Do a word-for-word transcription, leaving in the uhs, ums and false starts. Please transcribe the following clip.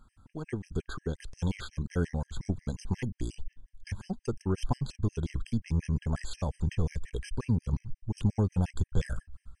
whatever the correct explanation of Barrymore's movements might be, I felt that the responsibility of keeping them to myself until I could explain them was more than I could bear.